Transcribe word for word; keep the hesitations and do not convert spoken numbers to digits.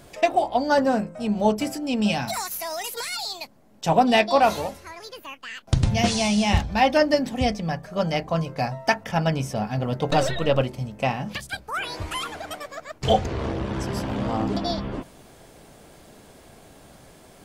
최고 엉아는 이 모티스님이야. 저건 내 거라고. 야야야 말도 안 되는 소리 하지마. 그건 내 거니까 딱 가만히 있어. 안 그러면 독가스 뿌려버릴 테니까. 어?